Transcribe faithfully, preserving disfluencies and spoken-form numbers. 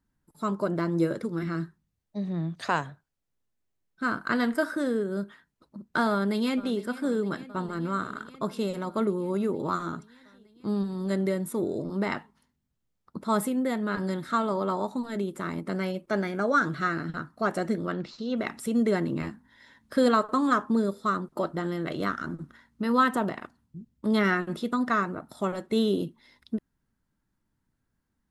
ความกดดันเยอะถูกไหมคะ อือหือค่ะค่ะอันนั้นก็คือเอ่อในแง่ดีก็คือเหมือนประมาณว่าโอเคเราก็รู้อยู่ว่าอืมเงินเดือนสูงแบบพอสิ้นเดือนมาเงินเข้าเราเราก็คงจะดีใจแต่ในแต่ในระหว่างทางอะค่ะกว่าจะถึงวันที่แบบสิ้นเดือนอย่างเงี้ยคือเราต้องรับมือความกดดันหลายๆอย่างไม่ว่าจะแบบงานที่ต้องการแบบควอลิตี้